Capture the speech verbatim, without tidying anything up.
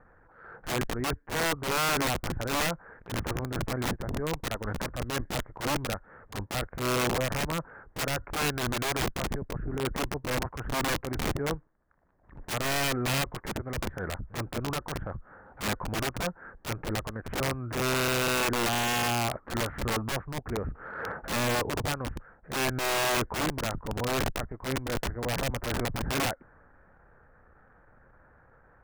El proyecto de la pasarela, que está donde está en licitación, para conectar también Parque Columbra con Parque Guadarrama, para que en el menor espacio posible de tiempo podamos conseguir la autorización para la construcción de la pasarela, tanto en una cosa eh, como en otra, tanto en la conexión de, la, de los, los dos núcleos eh, urbanos en eh, Coimbra, como es Parque Coimbra y Parque Guadarrama a través de la pasarela,